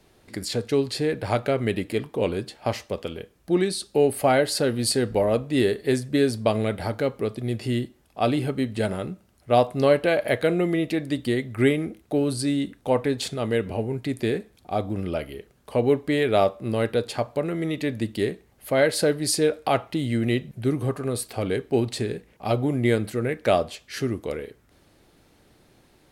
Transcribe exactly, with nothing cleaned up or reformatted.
চিকিৎসা চলছে Dhaka medical college হাসপাতালে। পুলিশ ও ফায়ার সার্ভিসের বরাত দিয়ে এসবিএস বাংলা ঢাকা প্রতিনিধি আলী হাবিব জানান, রাত নয়টা একান্ন মিনিটের দিকে গ্রিন কোজি কটেজ নামের ভবনটিতে আগুন লাগে। খবর পেয়ে রাত নয়টা ছাপ্পান্ন মিনিটের দিকে ফায়ার সার্ভিসের আটটি ইউনিট দুর্ঘটনাস্থলে পৌঁছে আগুন নিয়ন্ত্রণের কাজ শুরু করে।